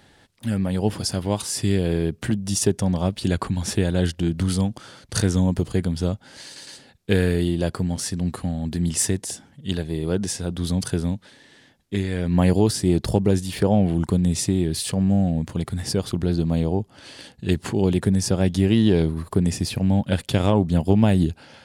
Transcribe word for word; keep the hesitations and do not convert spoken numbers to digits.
Euh, My Hero, il faut savoir, c'est euh, plus de dix-sept ans de rap. Il a commencé à l'âge de douze ans, treize ans à peu près comme ça. Euh, il a commencé donc en deux mille sept. Il avait ouais, c'est ça, douze ans, treize ans. Et euh, My Hero, c'est trois blazes différents. Vous le connaissez sûrement pour les connaisseurs sous le blaze de My Hero. Et pour les connaisseurs aguerris, euh, vous connaissez sûrement Erkara ou bien Romaille.